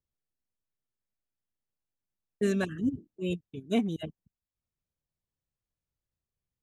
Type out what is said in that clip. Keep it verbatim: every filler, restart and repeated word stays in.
うん、まあね、雰囲気ね、みな